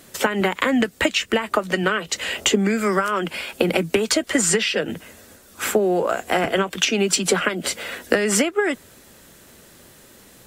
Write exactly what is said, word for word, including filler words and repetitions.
thunder and the pitch black of the night to move around in a better position for uh, an opportunity to hunt. The zebra